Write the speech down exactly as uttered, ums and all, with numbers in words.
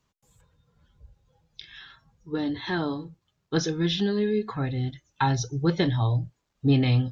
When "Hill" was originally recorded as "Within Hull", meaning